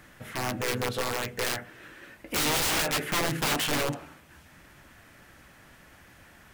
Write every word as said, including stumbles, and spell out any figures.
the front, there, those all right there. And you have a fully functional